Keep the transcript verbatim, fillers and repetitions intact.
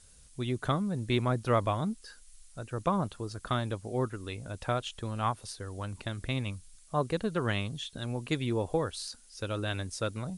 Will you come and be my drabant? A drabant was a kind of orderly attached to an officer when campaigning. I'll get it arranged, and we'll give you a horse, said Olenin suddenly.